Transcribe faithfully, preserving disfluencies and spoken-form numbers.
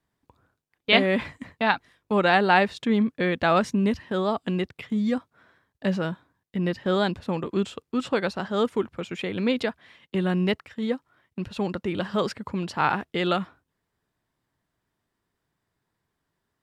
Ja. Øh, ja. Hvor der er livestream. Øh, der er også nethader og netkriger. Altså, en nethader er en person, der udtrykker sig hadfuldt på sociale medier, eller en netkriger, en person, der deler hadske kommentarer, eller